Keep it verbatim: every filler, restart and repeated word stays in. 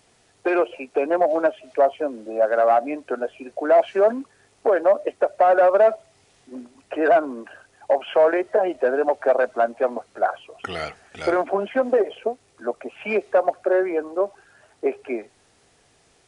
Pero si tenemos una situación de agravamiento en la circulación, bueno, estas palabras quedan obsoletas y tendremos que replantear los plazos. Claro, claro. Pero en función de eso, lo que sí estamos previendo es que